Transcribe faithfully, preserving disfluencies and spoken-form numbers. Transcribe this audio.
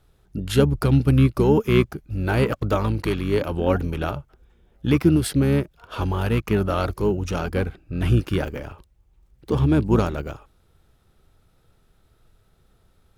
جب کمپنی کو ایک نئے اقدام کے لیے ایوارڈ ملا لیکن اس میں ہمارے کردار کو اجاگر نہیں کیا گیا تو ہمیں برا لگا۔